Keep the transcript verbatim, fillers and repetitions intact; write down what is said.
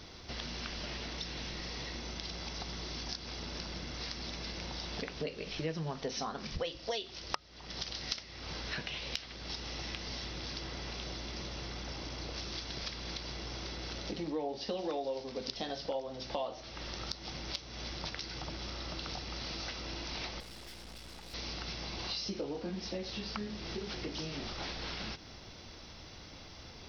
Wait, wait, wait. He doesn't want this on him. Wait, wait. Okay. If he rolls, he'll roll over with the tennis ball in his paws. Did you see the look on his face just now? He looks like a demon.